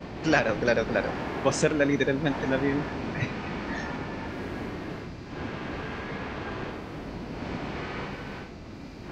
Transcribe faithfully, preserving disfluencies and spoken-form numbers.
Claro, claro, claro. Coserla literalmente en la piel.